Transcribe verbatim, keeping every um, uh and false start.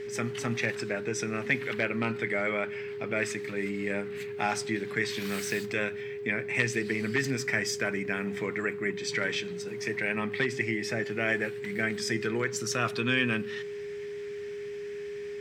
some some chats about this, and I think about a month ago uh, I basically uh, asked you the question, and I said, uh, you know, has there been a business case study done for direct registrations, et cetera? And I'm pleased to hear you say today that you're going to see Deloitte's this afternoon, and